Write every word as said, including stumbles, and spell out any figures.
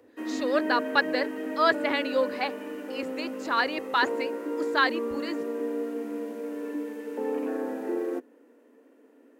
ਸ਼ੋਰ ਦਾ ਪੱਧਰ ਅਸਹਿਣਯੋਗ ਹੈ। ਇਸ ਦੇ ਚਾਰੇ ਪਾਸੇ ਉਸਾਰੀ ਪੂਰੇ